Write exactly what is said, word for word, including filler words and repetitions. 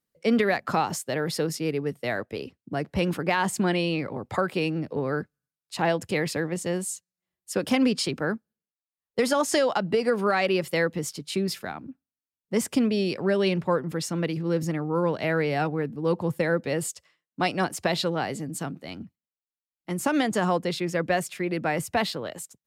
indirect costs that are associated with therapy, like paying for gas money or parking or childcare services. So it can be cheaper. There's also a bigger variety of therapists to choose from. This can be really important for somebody who lives in a rural area where the local therapist might not specialize in something. And some mental health issues are best treated by a specialist,